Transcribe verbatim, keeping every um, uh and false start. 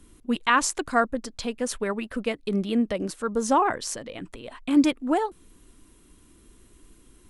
We asked the carpet to take us where we could get Indian things for bazaars, said Anthea, and it will.